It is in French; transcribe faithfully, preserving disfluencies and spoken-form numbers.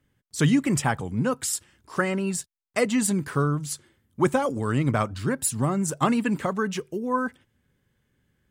so you can tackle nooks, crannies, edges, and curves without worrying about drips, runs, uneven coverage, or